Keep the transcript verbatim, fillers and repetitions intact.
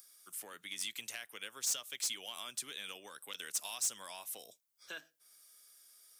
for it, because you can tack whatever suffix you want onto it and it'll work, whether it's awesome or awful.